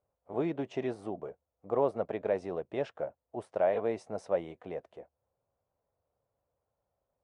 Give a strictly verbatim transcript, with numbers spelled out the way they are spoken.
«Выйду через зубы», — грозно пригрозила Пешка, устраиваясь на своей клетке.